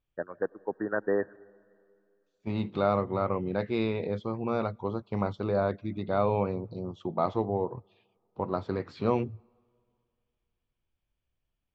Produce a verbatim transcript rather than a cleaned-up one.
Ya no sé tú qué opinas de eso. Sí, claro, claro. Mira que eso es una de las cosas que más se le ha criticado en, en su paso por, por la selección.